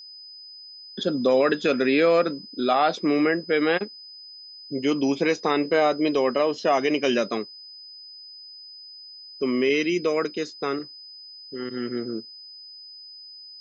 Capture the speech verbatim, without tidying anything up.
अच्छा, दौड़ चल रही है और लास्ट मोमेंट पे मैं जो दूसरे स्थान पे आदमी दौड़ रहा है उससे आगे निकल जाता हूँ, तो मेरी दौड़ के स्थान। हम्म हम्म हम्म हम्म।